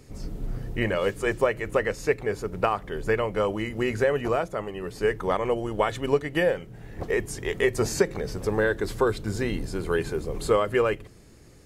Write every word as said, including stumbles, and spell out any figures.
You know, it's it's like it's like a sickness at the doctors. They don't go, we we examined you last time when you were sick. Well, I don't know, why should we look again? It's it's a sickness. It's America's first disease is racism. So I feel like